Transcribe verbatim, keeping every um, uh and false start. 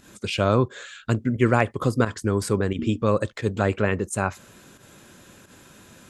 the show. And you're right, because Max knows so many people, it could like lend itself